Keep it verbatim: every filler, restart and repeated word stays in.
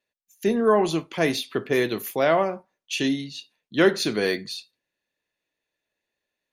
Thin rolls of paste prepared of flour, cheese, yolks of eggs,